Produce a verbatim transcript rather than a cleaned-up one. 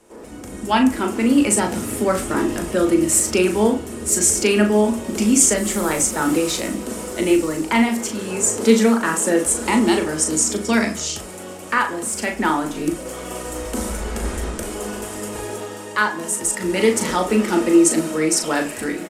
One Company is at the forefront of building a stable, sustainable, decentralized foundation, enabling N F Ts, digital assets, and metaverses to flourish. Atlas Technology. Atlas is committed to helping companies embrace Web three.